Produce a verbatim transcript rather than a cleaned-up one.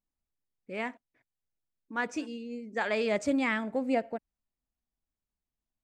Thế à? Mà chị dạo này ở trên nhà còn có việc còn